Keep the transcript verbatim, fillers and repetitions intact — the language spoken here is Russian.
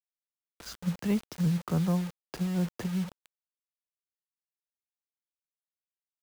смотреть телеканал тв три